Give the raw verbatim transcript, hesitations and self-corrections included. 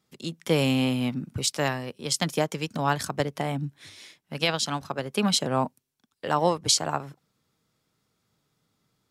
יש נטייה טבעית נורא לכבד את האם, וגבר שלא מכבד את אמא שלו, לרוב בשלב